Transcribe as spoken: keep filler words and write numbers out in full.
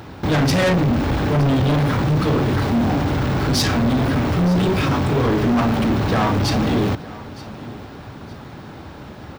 อย่างเช่นวันนี้เนี่ยนะครับเพิ่งเกิดเลยครับหมอคือฉันนี่นะครับเพิ่งได้พักเลยเป็นวันหยุดยาวของฉันเอง